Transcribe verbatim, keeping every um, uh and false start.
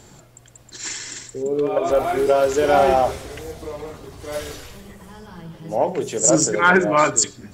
Kurwa, pióra zera. Moguće, brate. Sam skraj zbaci.